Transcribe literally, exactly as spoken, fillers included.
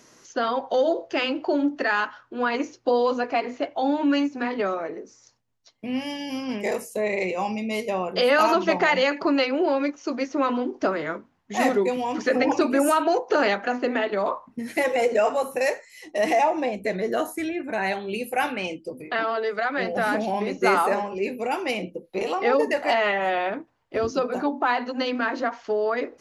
São ou quer encontrar uma esposa, querem ser homens melhores. Hum, eu sei, homem melhores, Eu tá não bom. ficaria com nenhum homem que subisse uma montanha. É, porque Juro. um homem, Você um tem que homem que subir uma montanha para ser melhor. é melhor você, é, realmente, é melhor se livrar, é um livramento, É viu? um livramento, Um, eu um acho homem desse é um bizarro. livramento, pelo amor de Eu, Deus. que- é, eu soube que o pai do Neymar já foi.